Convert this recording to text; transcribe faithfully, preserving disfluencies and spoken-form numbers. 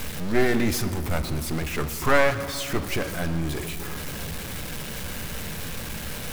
Really simple pattern. It's a mixture of prayer, scripture and music.